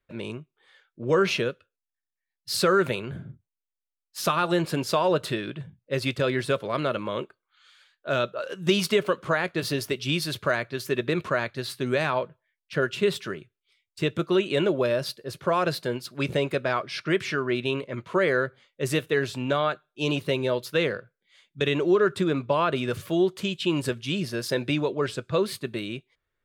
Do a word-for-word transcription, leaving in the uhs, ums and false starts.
mean? Worship, serving, silence and solitude, as you tell yourself, well, I'm not a monk. Uh, these different practices that Jesus practiced that have been practiced throughout church history. Typically in the West, as Protestants, we think about scripture reading and prayer as if there's not anything else there. But in order to embody the full teachings of Jesus and be what we're supposed to be,